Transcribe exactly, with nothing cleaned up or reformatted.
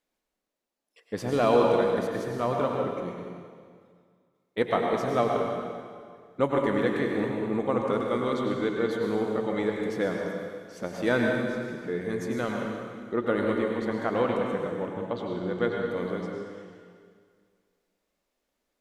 Esa es la otra, es- esa es la otra porque, epa, esa es la otra. No, porque mira que uno, uno cuando está tratando de subir de peso, uno busca comidas que sean saciantes, que te dejen sin hambre, pero que al mismo tiempo sean calóricas, que te aporten para subir de peso. Entonces,